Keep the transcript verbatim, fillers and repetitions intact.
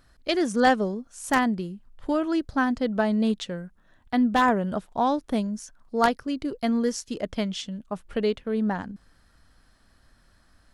It is level, sandy, poorly planted by nature, and barren of all things likely to enlist the attention of predatory man.